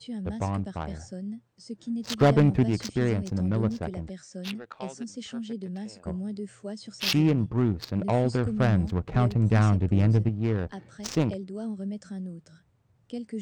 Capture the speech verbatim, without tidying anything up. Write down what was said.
tue un masque par personne, ce qui n'est évidemment pas suffisant étant donné que la personne est censée changer de masque au moins deux fois sur sa vie. Ne fût-ce qu'au moment où elle prend sa retraite. Après, elle doit en remettre un autre. Quelques